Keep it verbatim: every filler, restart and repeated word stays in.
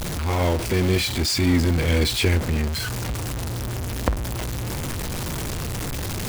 Hall finished the season as champions.